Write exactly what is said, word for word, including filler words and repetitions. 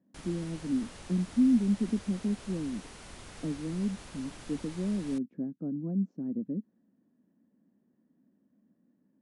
the avenue and turned into the public road, a wide stretch with a railroad track on one side of it